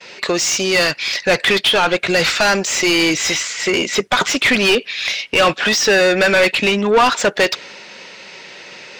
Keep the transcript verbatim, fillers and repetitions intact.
Aussi euh, la culture avec les femmes, c'est c'est c'est particulier. Et en plus, euh, même avec les Noirs, ça peut être